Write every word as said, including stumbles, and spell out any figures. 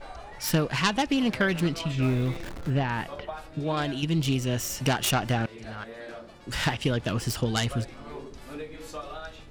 So had that be an encouragement to you that, one, even Jesus got shot down? I feel like that was his whole life. Was